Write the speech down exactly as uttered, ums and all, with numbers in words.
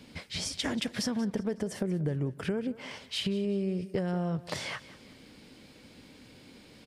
Și zice, a început să mă întrebe tot felul de lucruri și uh,